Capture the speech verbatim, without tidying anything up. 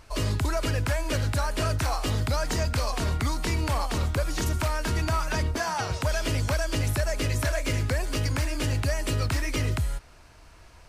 Pull up in the thing at the top, top, top. No llegó, looking more. Baby, you so fine, looking out like that. Wait a minute, wait a minute, said I get it, said I get it. Benz, make it mini, mini dance, go get it, get it.